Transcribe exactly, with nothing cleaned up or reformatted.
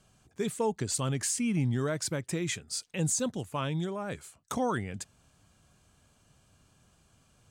They focus on exceeding your expectations and simplifying your life. Corient